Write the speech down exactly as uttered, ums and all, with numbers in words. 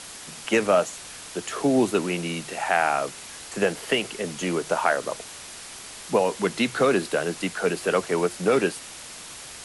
give us the tools that we need to have to then think and do at the higher level. Well, what Deep Code has done is Deep Code has said, okay, let's notice